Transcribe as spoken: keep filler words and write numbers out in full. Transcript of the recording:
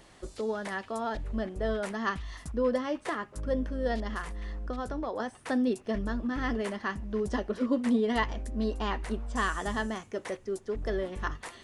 ตัวนะก็เหมือนเดิมนะคะดูได้จากเพื่อนๆนะคะก็ต้องบอกว่าสนิทกันมากๆเลยนะคะดูจากรูปนี้นะคะมีแอบอิจฉานะคะแหมเกือบจะจูจุ๊บกันเลยค่ะ